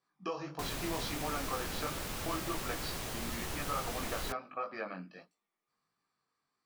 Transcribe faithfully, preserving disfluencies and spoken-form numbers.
Dos dispositivos simulan conexión full duplex, invirtiendo la comunicación rápidamente.